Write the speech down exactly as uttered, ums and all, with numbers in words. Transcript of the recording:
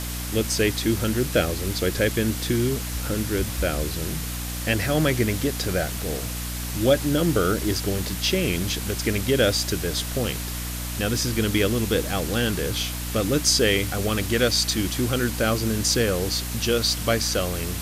let's say two hundred thousand. So I type in two hundred thousand. And how am I going to get to that goal? What number is going to change that's going to get us to this point? Now this is going to be a little bit outlandish, but let's say I want to get us to two hundred thousand in sales just by selling